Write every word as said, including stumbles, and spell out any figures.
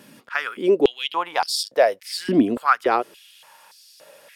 还有英国维多利亚时代知名画家